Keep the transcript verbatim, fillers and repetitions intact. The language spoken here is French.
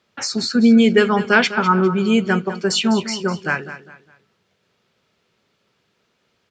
sont soulignés davantage par un mobilier d'importation occidentale.